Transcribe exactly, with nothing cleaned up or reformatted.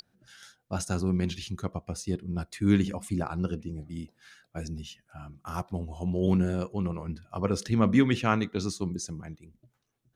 was da so im menschlichen Körper passiert und natürlich auch viele andere Dinge wie, weiß nicht, ähm, Atmung, Hormone und, und, und. Aber das Thema Biomechanik, das ist so ein bisschen mein Ding.